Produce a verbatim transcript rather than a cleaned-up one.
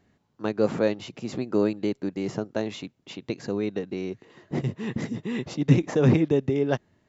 my girlfriend she keeps me going day to day sometimes she she takes away the day she takes away the day lah